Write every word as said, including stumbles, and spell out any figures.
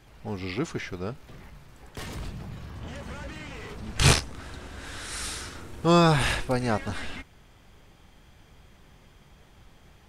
Он же жив еще, да? Ах, понятно.